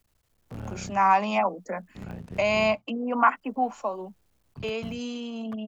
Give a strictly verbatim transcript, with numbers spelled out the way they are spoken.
Right. Na Alien é outra. Right. É, e o Mark Ruffalo, ele